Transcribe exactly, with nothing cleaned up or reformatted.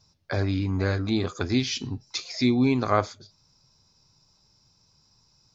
Ad yennerni leqdic n tektiwin ɣef